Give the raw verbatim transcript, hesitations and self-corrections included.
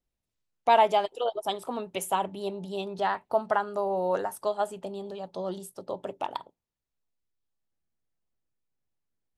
para ya dentro de dos años como empezar bien, bien, ya comprando las cosas y teniendo ya todo listo, todo preparado.